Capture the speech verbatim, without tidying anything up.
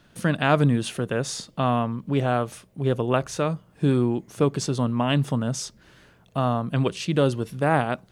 Different avenues for this. Um, we have we have Alexa, who focuses on mindfulness, um, and what she does with that